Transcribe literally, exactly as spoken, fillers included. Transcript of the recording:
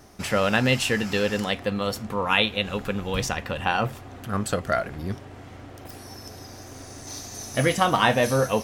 intro, and I made sure to do it in like the most bright and open voice I could have. I'm so proud of you. Every time I've ever opened